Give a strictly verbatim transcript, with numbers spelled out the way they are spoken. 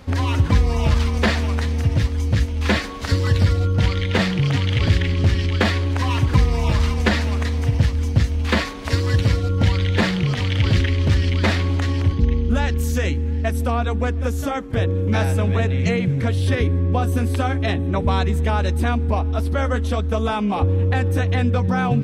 It started with the serpent, messing with Eve cause she wasn't certain. Nobody's got a temper, a spiritual dilemma. Enter in the realm